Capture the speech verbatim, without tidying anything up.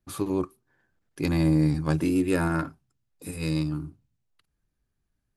Sur, tienes Valdivia, eh,